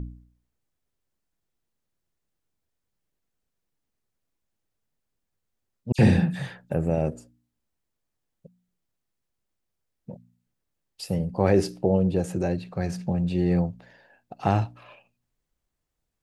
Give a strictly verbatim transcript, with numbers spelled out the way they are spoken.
Exato. Sim, corresponde, a cidade corresponde a